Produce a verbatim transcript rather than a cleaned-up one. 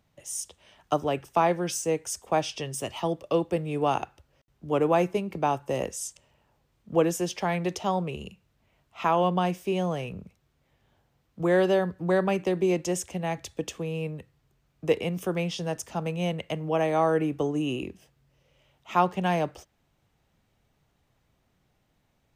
of like five or six questions that help open you up. What do I think about this? What is this trying to tell me? How am I feeling? Where there, where might there be a disconnect between the information that's coming in and what I already believe? How can I apply?